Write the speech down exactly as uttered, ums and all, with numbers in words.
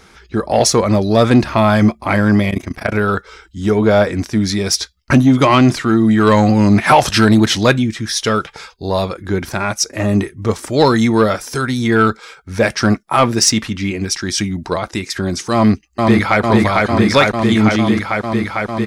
You're also an eleven-time Ironman competitor, yoga enthusiast, and you've gone through your own health journey, which led you to start Love Good Fats. And before, you were a thirty-year veteran of the C P G industry, so you brought the experience from um, big high profile, big high, big high, big high, big high, big high,